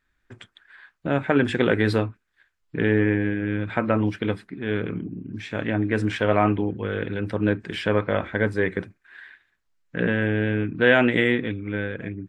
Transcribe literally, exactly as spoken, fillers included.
آه، حل مشاكل الأجهزة. آه، حد عنده مشكلة في آه، مش يعني الجهاز مش شغال عنده، آه، الإنترنت، الشبكة، حاجات زي كده. آه، ده يعني إيه